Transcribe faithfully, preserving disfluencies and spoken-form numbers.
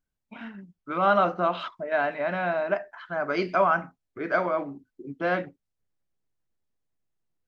بمعنى صح يعني انا لا، احنا بعيد قوي عن، بعيد قوي قوي انتاج.